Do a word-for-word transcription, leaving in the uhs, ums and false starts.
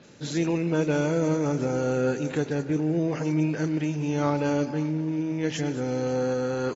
ينزل الملائكة بالروح من أمره على من يشاء